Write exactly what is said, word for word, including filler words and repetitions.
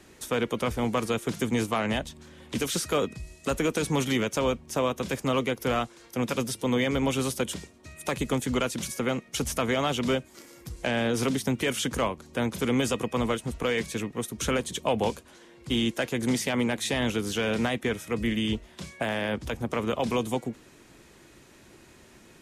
Sfery potrafią bardzo efektywnie zwalniać i to wszystko, dlatego to jest możliwe. Cała, cała ta technologia, która, którą teraz dysponujemy, może zostać w takiej konfiguracji przedstawiona, przedstawiona żeby e, zrobić ten pierwszy krok, ten, który my zaproponowaliśmy w projekcie, żeby po prostu przelecieć obok i tak jak z misjami na Księżyc, że najpierw robili e, tak naprawdę oblot wokół